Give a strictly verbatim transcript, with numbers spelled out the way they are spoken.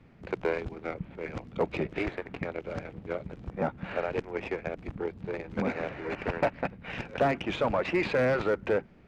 today without fail. Okay. He's in Canada. I haven't gotten it. Yeah. And I didn't wish you a happy birthday and my happy return. Thank you so much. He says that... Uh,